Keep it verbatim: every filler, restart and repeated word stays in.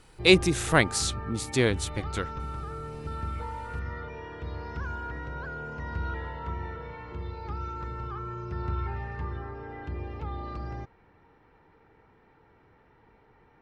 eighty francs, Mister Inspector.